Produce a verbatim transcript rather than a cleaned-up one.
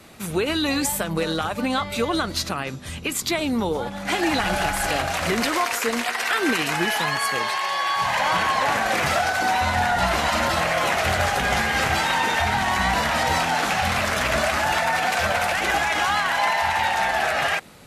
We're loose and we're livening up your lunchtime. It's Jane Moore, Penny Lancaster, Linda Robson and me, Ruth Lansford.